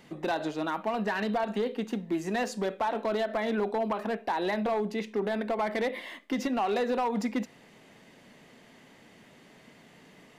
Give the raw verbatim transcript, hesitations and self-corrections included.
मुद्रा योजना आपण जानि पारथिए किछि बिजनेस व्यापार करिया पई लोकन पाखरे टैलेंट रहउची स्टूडेंट के पाखरे किछि नॉलेज रहउची कि